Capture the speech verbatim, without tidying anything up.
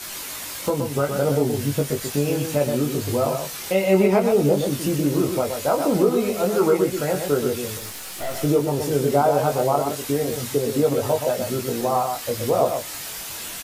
from Brent Venables' defensive scheme, Ted Ruth as well. And, and we haven't even mentioned T B Ruth. Like, that was a really underrated transfer addition to the Oklahoma City. The guy that has a lot of experience is going to be able to help that group a lot as well.